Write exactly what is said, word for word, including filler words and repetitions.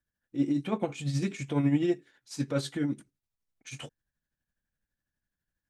Et et toi, quand tu disais que tu t'ennuyais, c'est parce que tu trou